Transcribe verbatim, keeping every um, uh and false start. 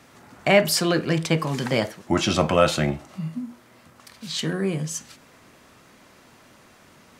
Absolutely tickled to death. Which is a blessing. Mm-hmm. It sure is.